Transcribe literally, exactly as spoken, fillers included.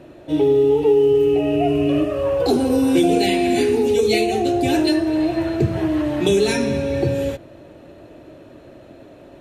Đừng có đàn hát không vô dây đâu tức chết á. mười lăm